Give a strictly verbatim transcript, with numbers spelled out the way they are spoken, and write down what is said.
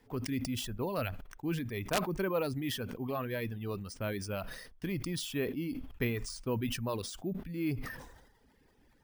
oko tri tisuće dolara, kužite, i tako treba razmišljati. Uglavnom ja idem nju odmah staviti za tri tisuće petsto, bit ću malo skuplji.